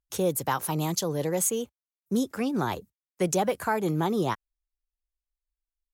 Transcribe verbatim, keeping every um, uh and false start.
kids about financial literacy? Meet Greenlight, the debit card and money app.